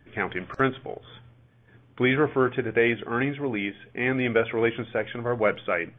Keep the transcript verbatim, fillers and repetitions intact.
accounting principles. Please refer to today's earnings release and the Investor Relations section of our website